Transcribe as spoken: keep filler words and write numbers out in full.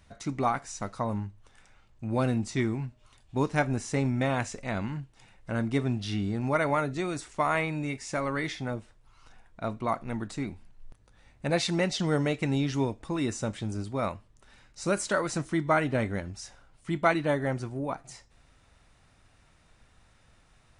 two blocks, I'll call them one and two, both having the same mass m, and I'm given g, and what I want to do is find the acceleration of, of block number two. And I should mention we're making the usual pulley assumptions as well. So let's start with some free body diagrams. Free body diagrams of what?